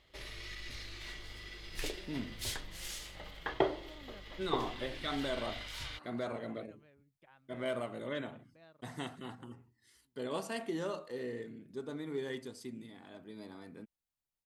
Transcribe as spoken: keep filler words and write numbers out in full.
No, es Canberra. Canberra, Canberra. Canberra, pero bueno. Pero vos sabés que yo, eh, yo también hubiera dicho Sydney a la primera, ¿me entendés?